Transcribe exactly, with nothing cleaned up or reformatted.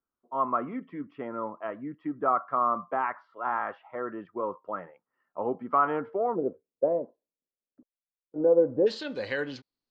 on my YouTube channel at youtube.com backslash Heritage Wealth Planning. I hope you find it informative. Thanks. Another edition of the Heritage